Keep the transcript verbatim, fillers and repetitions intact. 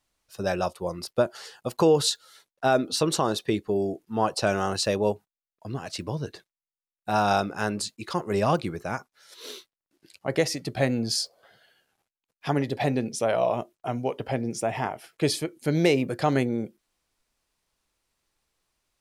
for their loved ones. But of course, um, sometimes people might turn around and say, well, I'm not actually bothered. Um, and you can't really argue with that. I guess it depends how many dependents they are and what dependents they have. Because for, for me, becoming